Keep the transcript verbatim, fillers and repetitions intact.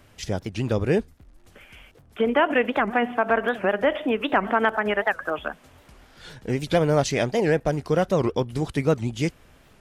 Światło. Dzień dobry. Dzień dobry, witam Państwa bardzo serdecznie, witam Pana, Panie redaktorze. Witamy na naszej antenie, Pani kurator. Od dwóch tygodni dzieci